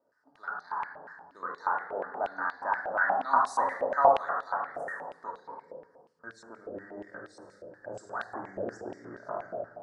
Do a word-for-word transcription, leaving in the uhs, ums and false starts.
พลังงานโดยถ่ายโอนพลังงานจากภายนอกเซลล์เข้าไปภายในเซลล์โปรตีน